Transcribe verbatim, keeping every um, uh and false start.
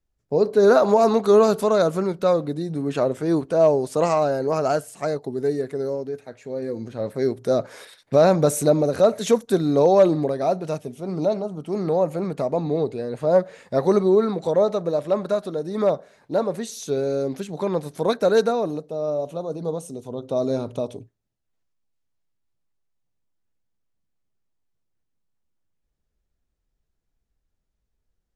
فقلت لا، واحد ممكن يروح يتفرج على الفيلم بتاعه الجديد ومش عارف ايه وبتاع، وصراحة يعني الواحد عايز حاجة كوميدية كده يقعد يضحك شوية ومش عارف ايه وبتاع، فاهم. بس لما دخلت شفت اللي هو المراجعات بتاعت الفيلم، لا الناس بتقول ان هو الفيلم تعبان موت يعني، فاهم. يعني كله بيقول مقارنة بالافلام بتاعته القديمة، لا مفيش آه، مفيش مقارنة. انت اتفرجت عليه ده ولا انت افلام قديمة بس اللي اتفرجت عليها بتاعته؟